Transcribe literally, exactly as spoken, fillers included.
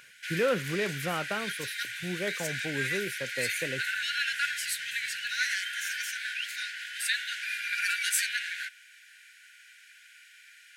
Puis là, je voulais vous entendre sur ce qui pourrait composer cette sélection.